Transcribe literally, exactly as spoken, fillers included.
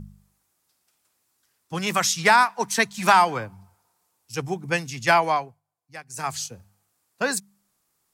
Ponieważ ja oczekiwałem, że Bóg będzie działał jak zawsze. To jest